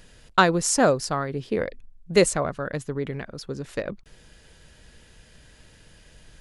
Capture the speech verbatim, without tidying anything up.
I was so sorry to hear it. This, however, as the reader knows, was a fib.